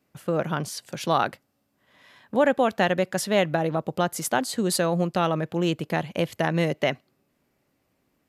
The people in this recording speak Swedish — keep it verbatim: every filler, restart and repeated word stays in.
för hans förslag. Vår reporter Rebecka Svedberg var på plats i Stadshuset och hon talade med politiker efter mötet.